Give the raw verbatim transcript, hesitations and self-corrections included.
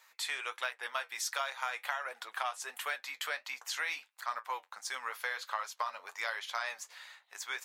two look like they might be sky-high car rental costs in twenty twenty-three. Conor Pope, Consumer Affairs correspondent with the Irish Times, is with